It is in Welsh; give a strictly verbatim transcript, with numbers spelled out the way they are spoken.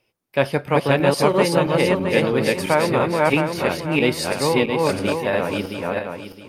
Gall y problemau sylfaenol hyn gynnwys trawma, peintiau, neu strom o'r nifer eiliad.